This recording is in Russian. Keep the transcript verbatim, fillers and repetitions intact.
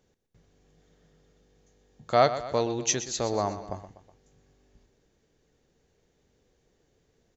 как получится лампа